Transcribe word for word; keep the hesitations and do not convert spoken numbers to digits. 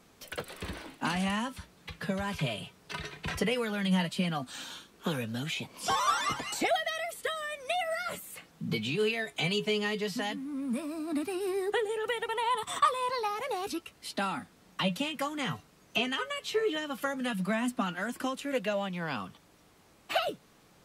I have karate. Today we're learning how to channel our emotions. To a better star near us! Did you hear anything I just said? A little bit of banana, a little lot of magic. Star, I can't go now. And I'm not sure you have a firm enough grasp on Earth culture to go on your own. Hey!